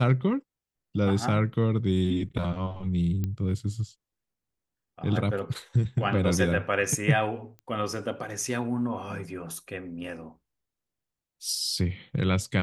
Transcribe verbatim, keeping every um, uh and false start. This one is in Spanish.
Sarkor, la de Ajá. Sarkor, de Town y todos esos. El Ay, rap. pero Bueno, cuando se te olvídalo. aparecía, u- cuando se te aparecía uno, ay Dios, qué miedo. Sí, el